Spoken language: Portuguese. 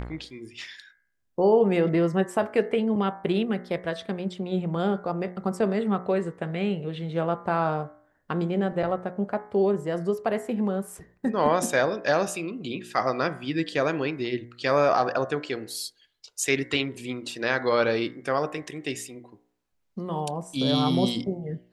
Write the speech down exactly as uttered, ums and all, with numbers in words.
com quinze. Oh, meu Deus, mas tu sabe que eu tenho uma prima que é praticamente minha irmã, com a me- aconteceu a mesma coisa também. Hoje em dia ela tá, a menina dela tá com quatorze, as duas parecem irmãs. Nossa, ela, ela assim, ninguém fala na vida que ela é mãe dele. Porque ela, ela tem o quê? Uns. Se ele tem vinte, né, agora. e- Então ela tem trinta e cinco. Nossa, é uma E, mocinha.